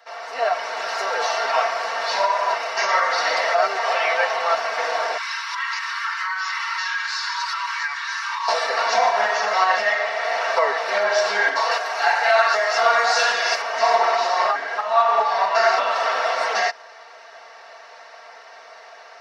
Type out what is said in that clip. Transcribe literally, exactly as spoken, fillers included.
Yeah, let's do it.